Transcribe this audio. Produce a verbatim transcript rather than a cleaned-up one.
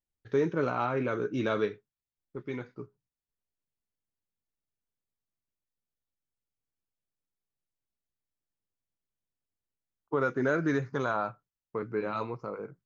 Estoy entre la A y la B, y la B. ¿Qué opinas tú? Por atinar dirías que la A. Pues veamos a ver.